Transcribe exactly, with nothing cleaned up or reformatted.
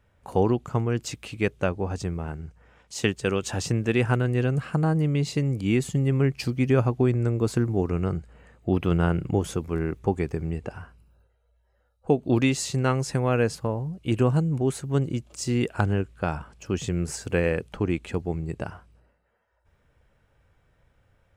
거룩함을 지키겠다고 하지만 실제로 자신들이 하는 일은 하나님이신 예수님을 죽이려 하고 있는 것을 모르는 우둔한 모습을 보게 됩니다. 혹 우리 신앙생활에서 이러한 모습은 있지 않을까 조심스레 돌이켜봅니다.